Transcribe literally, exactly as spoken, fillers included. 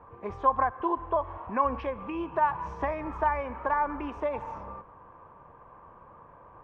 E soprattutto non c'è vita senza entrambi i sessi.